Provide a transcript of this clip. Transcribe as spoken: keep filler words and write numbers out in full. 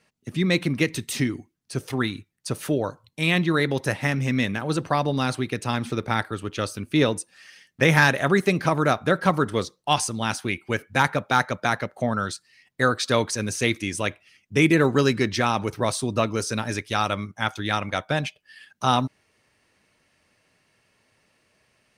If you make him get to two, to three, to four, and you're able to hem him in, that was a problem last week at times for the Packers with Justin Fields. They had everything covered up. Their coverage was awesome last week with backup, backup, backup corners, Eric Stokes and the safeties. Like, they did a really good job with Rasul Douglas and Isaac Yiadom after Yiadom got benched. Um,